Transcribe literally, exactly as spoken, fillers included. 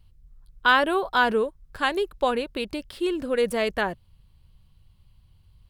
আরও আরও খানিক পরে পেটে খিল ধরে যায় তার।